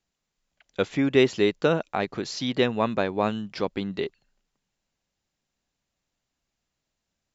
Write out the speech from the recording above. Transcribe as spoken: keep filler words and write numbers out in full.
a few days later I could see them one by one dropping dead